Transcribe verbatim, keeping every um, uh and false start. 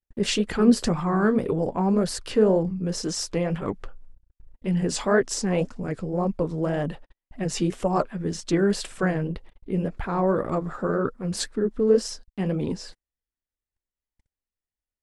If she comes to harm, it will almost kill Missus Stanhope." And his heart sank like a lump of lead as he thought of his dearest friend in the power of her unscrupulous enemies.